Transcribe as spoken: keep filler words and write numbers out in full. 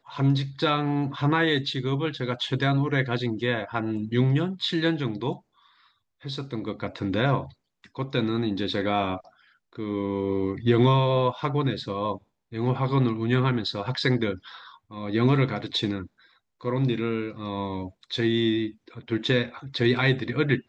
한 직장, 하나의 직업을 제가 최대한 오래 가진 게 한 육 년, 칠 년 정도 했었던 것 같은데요. 그때는 이제 제가 그 영어 학원에서 영어 학원을 운영하면서 학생들 어, 영어를 가르치는 그런 일을 어, 저희 둘째 저희 아이들이 어릴